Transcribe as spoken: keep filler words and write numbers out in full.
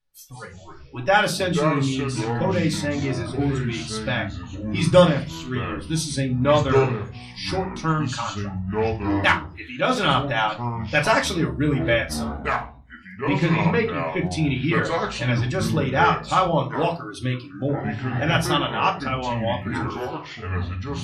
three. What that essentially means, Kodai Senga is as old as we expect. He's done it for three years. This is another short-term contract. Now, if he doesn't opt out, that's actually a really bad sign. Because he's making fifteen a year, and as I just laid out, Taijuan Walker is making more. And that's not enough. Taijuan Walker is